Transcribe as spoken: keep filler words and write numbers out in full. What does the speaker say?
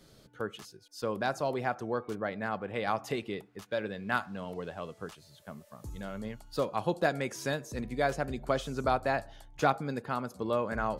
purchases. So that's all we have to work with right now. But hey, I'll take it. It's better than not knowing where the hell the purchases are coming from. You know what I mean? So I hope that makes sense. And if you guys have any questions about that, drop them in the comments below and I'll